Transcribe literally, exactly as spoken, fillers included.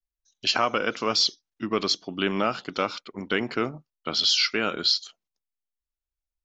Ich habe etwas über das Problem nachgedacht und denke, dass es schwer ist.